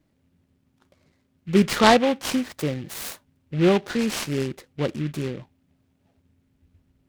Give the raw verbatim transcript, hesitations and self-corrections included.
The tribal chieftains will appreciate what you do.